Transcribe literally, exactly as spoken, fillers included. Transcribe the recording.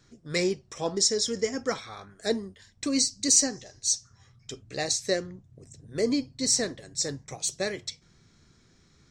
made promises with Abraham and to his descendants, to bless them with many descendants and prosperity.